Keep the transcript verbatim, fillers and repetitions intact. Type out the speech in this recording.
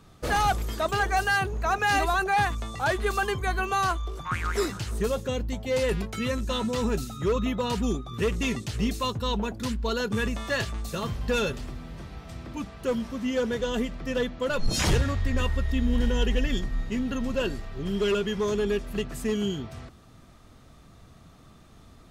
கமலக்கண்ணன் காமே வாங்க ஐடி மன்னிப்பு கேட்கணுமா? சிவகார்த்திகேயன், பிரியங்கா மோகன், யோகி பாபு, ரெட்டி, தீபாக்கா மற்றும் பலர் நடித்த டாக்டர் புத்தம் புதிய மெகா ஹிட் திரைப்படம் இருநூத்தி நாற்பத்தி மூணு நாடுகளில் இன்று முதல் உங்கள் அபிமான நெட்ஃபிளிக்ஸில்.